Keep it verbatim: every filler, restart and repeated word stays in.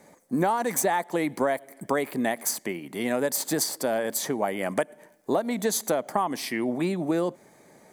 Not exactly break, breakneck speed. You know, that's just, uh, it's who I am. But let me just uh, promise you, we will